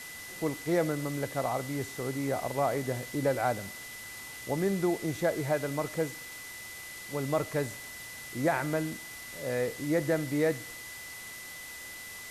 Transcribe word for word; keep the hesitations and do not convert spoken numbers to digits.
والقيم المملكة العربية السعودية الرائدة إلى العالم. ومنذ إنشاء هذا المركز، والمركز يعمل يدا بيد